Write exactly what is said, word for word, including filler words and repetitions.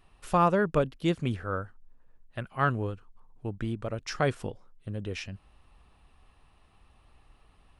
Father, but give me her, and Arnwood will be but a trifle in addition.